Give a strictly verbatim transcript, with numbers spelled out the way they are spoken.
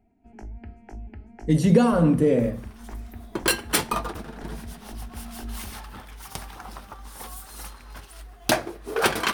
È gigante!